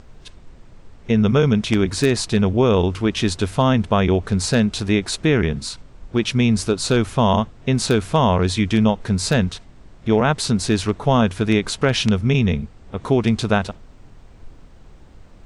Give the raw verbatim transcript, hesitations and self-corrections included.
In the moment you exist in a world which is defined by your consent to the experience, which means that so far, insofar as you do not consent, your absence is required for the expression of meaning, according to that